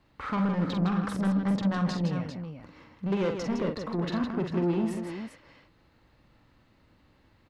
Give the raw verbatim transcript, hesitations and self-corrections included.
prominent marksman and mountaineer. Leah Teggett caught up with Louise